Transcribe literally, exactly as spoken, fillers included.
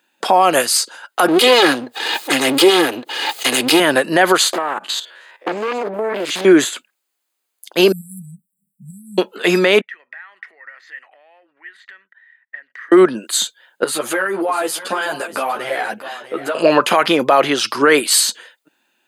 upon us again and again and again. It never stops. And then the word is used, he, he made to abound toward us in all wisdom and prudence. This is a very wise plan that God had, that when we're talking about his grace.